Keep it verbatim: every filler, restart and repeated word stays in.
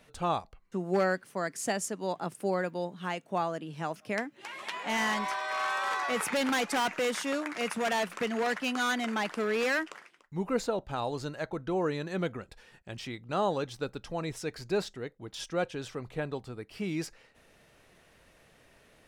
top to work for accessible, affordable, high-quality health care. And it's been my top issue. It's what I've been working on in my career. Mugricel Powell is an Ecuadorian immigrant, and she acknowledged that the twenty-sixth District, which stretches from Kendall to the Keys,